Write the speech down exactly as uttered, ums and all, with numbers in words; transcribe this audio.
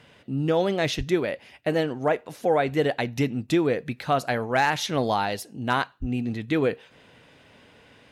knowing I should do it. And then right before I did it, I didn't do it because I rationalized not needing to do it.